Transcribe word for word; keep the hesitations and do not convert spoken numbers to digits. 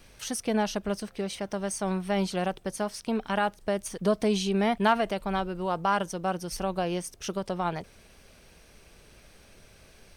Wszystkie nasze placówki oświatowe są w węźle radpecowskim, a Radpec do tej zimy, nawet jak ona by była bardzo, bardzo sroga, jest przygotowany.